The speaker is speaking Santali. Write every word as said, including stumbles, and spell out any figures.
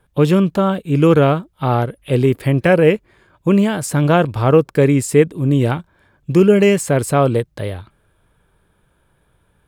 ᱚᱡᱚᱱᱛᱟ, ᱤᱞᱳᱨᱟ ᱟᱨ ᱮᱞᱤᱯᱷᱮᱱᱴᱟᱨᱮ ᱩᱱᱤᱭᱟᱜ ᱥᱟᱸᱜᱷᱟᱨ ᱵᱷᱟᱨᱚᱛ ᱠᱟᱹᱨᱤ ᱥᱮᱫ ᱩᱱᱤᱭᱟᱜ ᱫᱩᱞᱟᱹᱲᱮ ᱥᱟᱨᱥᱟᱣ ᱞᱮᱫ ᱛᱟᱭᱟ ᱾